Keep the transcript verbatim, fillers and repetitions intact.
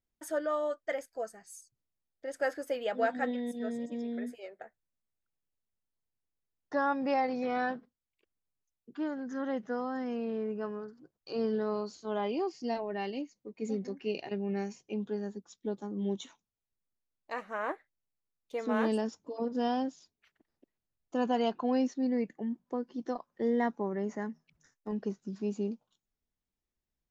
Solo tres cosas. Tres cosas que usted diría, voy a cambiar sí o sí si soy Mm, presidenta. cambiaría que sobre todo, eh, digamos, en los horarios laborales, porque siento Ujú. que algunas empresas explotan mucho. Ajá. ¿Qué Es una de más? las cosas. Trataría como de disminuir un poquito la pobreza, aunque es difícil.